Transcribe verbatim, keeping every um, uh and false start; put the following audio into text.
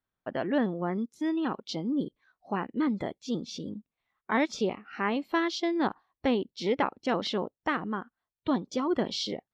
我的论文资料整理缓慢地进行，而且还发生了被指导教授大骂断交的事。